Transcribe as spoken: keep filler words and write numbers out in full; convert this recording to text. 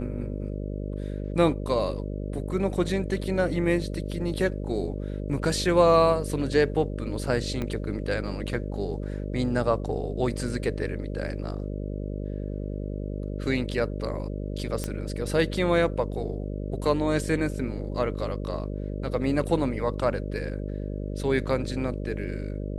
うん、なんか僕の個人的なイメージ的に結構昔はその J-ポップ の最新曲みたいなの結構みんながこう追い続けてるみたいな雰囲気あった気がするんですけど、最近はやっぱこう他の エスエヌエス もあるからかなんかみんな好み分かれてそういう感じになってる